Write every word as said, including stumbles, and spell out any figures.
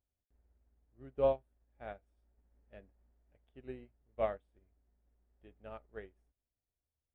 Rudolf Haas and Achille Varzi did not race.